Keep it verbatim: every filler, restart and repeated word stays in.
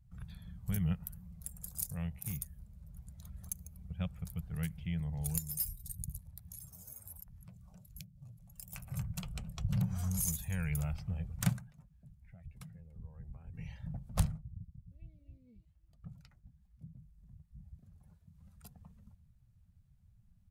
Wait a minute. Wrong key. Would help if I put the right key in the hole, wouldn't it? That was Harry last night with the tractor trailer roaring by me.